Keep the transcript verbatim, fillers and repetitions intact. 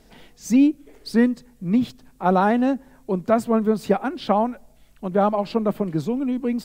Sie sind nicht alleine und das wollen wir uns hier anschauen. Und wir haben auch schon davon gesungen übrigens.